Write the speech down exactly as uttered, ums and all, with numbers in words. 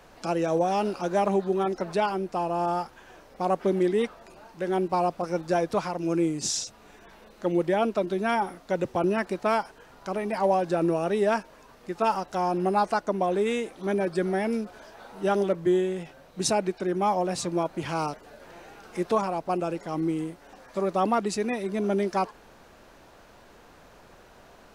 karyawan agar hubungan kerja antara para pemilik dengan para pekerja itu harmonis. Kemudian tentunya ke depannya kita, karena ini awal Januari ya, kita akan menata kembali manajemen yang lebih bisa diterima oleh semua pihak. Itu harapan dari kami. Terutama di sini ingin meningkat